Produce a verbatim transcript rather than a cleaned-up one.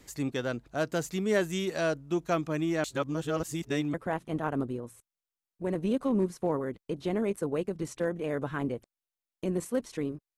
تسلیم کردن. تسلیمی از دو کمپانی aircraft and automobiles. When a vehicle moves forward, it generates a wake of disturbed air behind it. In the slipstream,